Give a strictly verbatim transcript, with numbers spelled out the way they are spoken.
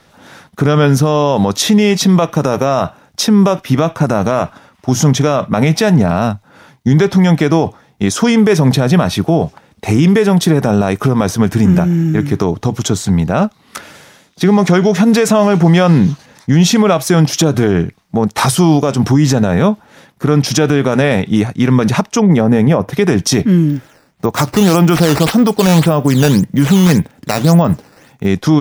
그러면서 뭐 친이 친박하다가 친박 비박하다가 보수 정치가 망했지 않냐. 윤 대통령께도 소인배 정치하지 마시고 대인배 정치를 해달라 그런 말씀을 드린다. 음. 이렇게도 덧붙였습니다. 지금 뭐 결국 현재 상황을 보면 윤심을 앞세운 주자들 뭐 다수가 좀 보이잖아요. 그런 주자들 간의 이 이른바 이제 합종 연행이 어떻게 될지 음. 또 각종 여론조사에서 선두권을 형성하고 있는 유승민, 나경원 두